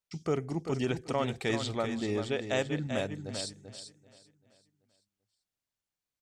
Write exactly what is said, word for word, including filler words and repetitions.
Supergruppo di elettronica islandese Evil Madness.